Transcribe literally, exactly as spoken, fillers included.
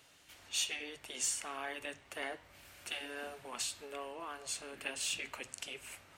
She decided that there was no answer that she could give.